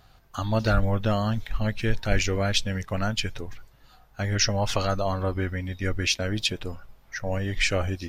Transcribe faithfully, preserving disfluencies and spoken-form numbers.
اما در مورد آنها که تجربه‌اش نمی‌کنند چطور؟ اگر شما فقط آن را ببینید یا بشنوید چطور؟ شما یک شاهدید.